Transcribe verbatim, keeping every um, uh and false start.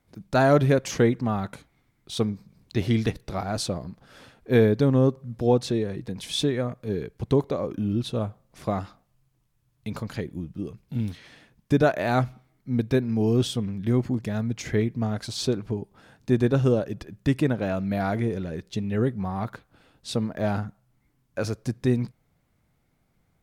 der er jo det her trademark, som det hele det drejer sig om. Øh, det er jo noget, vi bruger til at identificere øh, produkter og ydelser fra en konkret udbyder. Mm. Det der er med den måde, som Liverpool gerne vil trademark sig selv på, det er det, der hedder et degenereret mærke, eller et generic mark, som er, altså det, det er en